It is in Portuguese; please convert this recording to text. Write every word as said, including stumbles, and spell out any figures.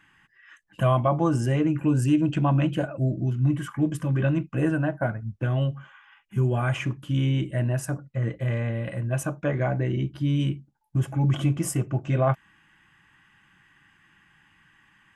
Então, é uma baboseira, inclusive, ultimamente, a- o- os, muitos clubes estão virando empresa, né, cara? Então, eu acho que é nessa, é, é, é nessa pegada aí que os clubes tinham que ser, porque lá